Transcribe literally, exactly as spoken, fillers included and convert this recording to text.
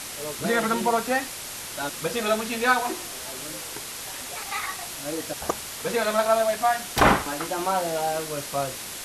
Mesin apa tempur oce? Mesin dalam mesin dia apa? Mesin dalam belakang wifi. Maldita madre la wifi.